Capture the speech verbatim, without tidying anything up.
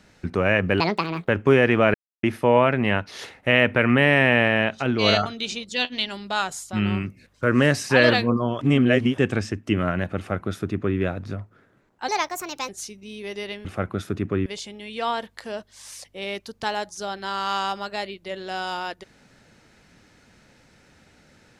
È bella lontana. Per poi arrivare in California. Eh, per me, allora... undici giorni non bastano. Mh, per me servono, allora... dite tre settimane per fare questo tipo di viaggio. Allora cosa ne pensi di vedere per fare questo tipo di... invece New York e tutta la zona magari del... del...